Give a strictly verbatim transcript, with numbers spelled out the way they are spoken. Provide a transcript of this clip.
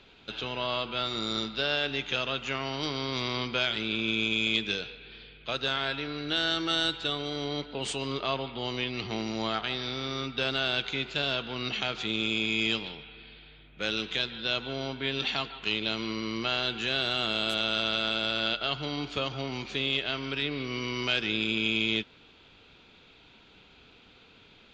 ترابا ذلك رجع بعيد قد علمنا ما تنقص الأرض منهم وعندنا كتاب حفيظ بل كذبوا بالحق لما جاءهم فهم في أمر مريج.